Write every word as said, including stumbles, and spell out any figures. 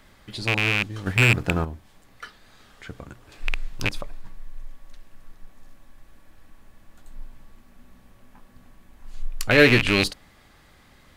which is all I want to be over here, but then I'll trip on it. That's fine. I gotta get Jules